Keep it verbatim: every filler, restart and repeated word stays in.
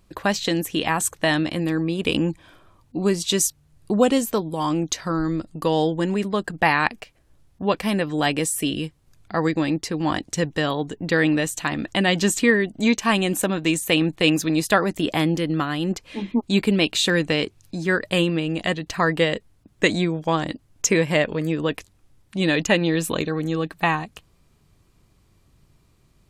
questions he asked them in their meeting was just, what is the long-term goal? When we look back, what kind of legacy are we going to want to build during this time? And I just hear you tying in some of these same things. When you start with the end in mind, mm-hmm. you can make sure that you're aiming at a target that you want to hit when you look, you know, ten years later when you look back.